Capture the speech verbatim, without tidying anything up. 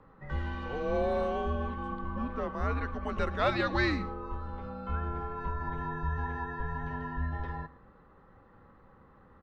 Oh, su puta madre, como el de Arcadia, güey.